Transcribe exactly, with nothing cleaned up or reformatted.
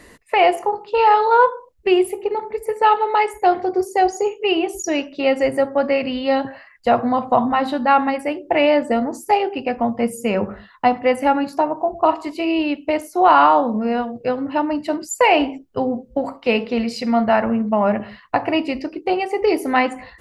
fez com que ela visse que não precisava mais tanto do seu serviço e que às vezes eu poderia, de alguma forma, ajudar mais a empresa. Eu não sei o que que aconteceu. A empresa realmente estava com corte de pessoal. Eu, eu realmente eu não sei o porquê que eles te mandaram embora. Acredito que tenha sido isso, mas